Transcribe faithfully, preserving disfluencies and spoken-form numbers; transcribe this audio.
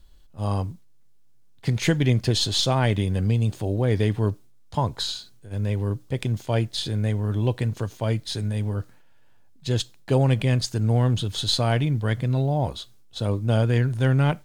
um, contributing to society in a meaningful way. They were punks, and they were picking fights, and they were looking for fights, and they were just going against the norms of society and breaking the laws. So no, they're they're not